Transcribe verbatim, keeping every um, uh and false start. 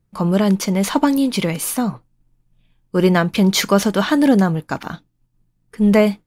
건물 한 채는 서방님 주려 했어. 우리 남편 죽어서도 한우로 남을까 봐. 근데